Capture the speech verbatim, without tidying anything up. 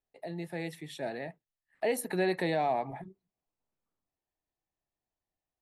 النفايات في الشارع. أليس كذلك يا محمد؟